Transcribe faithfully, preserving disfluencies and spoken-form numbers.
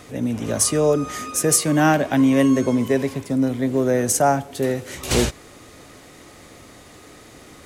de mitigación, sesionar a nivel de comités de gestión del riesgo de desastre, eh,